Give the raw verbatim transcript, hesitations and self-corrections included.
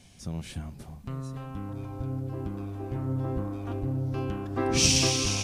Sono shampoo. Shh.